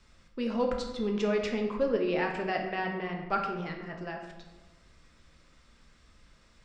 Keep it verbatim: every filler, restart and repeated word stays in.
We hoped to enjoy tranquility after that madman Buckingham had left.